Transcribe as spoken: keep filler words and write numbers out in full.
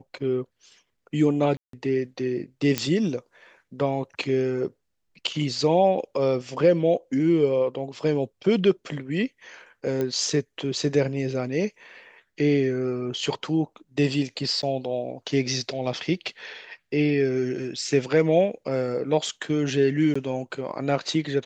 euh, il y en a des, des, des villes donc, euh, qui ont euh, vraiment eu euh, donc vraiment peu de pluie euh, cette- ces dernières années et euh, surtout des villes qui sont dans, qui existent en Afrique. Et euh, c'est vraiment, euh, lorsque j'ai lu donc un article, j'ai